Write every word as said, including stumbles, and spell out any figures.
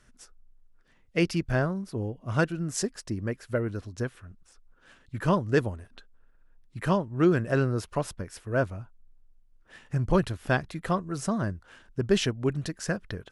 Eighty pounds or a hundred and sixty makes very little difference. You can't live on it. You can't ruin Eleanor's prospects forever. In point of fact, you can't resign. The bishop wouldn't accept it.